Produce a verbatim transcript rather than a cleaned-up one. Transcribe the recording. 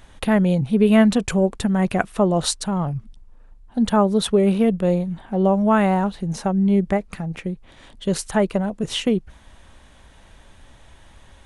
came in, he began to talk to make up for lost time, and told us where he had been, a long way out in some new back country, just taken up with sheep.